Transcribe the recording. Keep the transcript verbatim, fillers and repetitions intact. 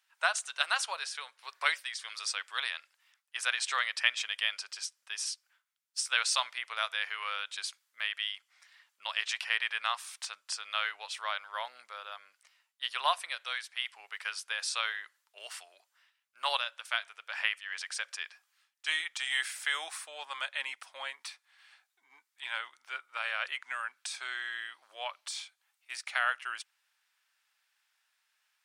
That's the, and that's why this film, both these films are so brilliant, is that it's drawing attention again to just this. So there are some people out there who are just maybe not educated enough to, to know what's right and wrong, but um, you're laughing at those people because they're so awful, not at the fact that the behaviour is accepted. Do you, do you feel for them at any point, you know, that they are ignorant to what his character is?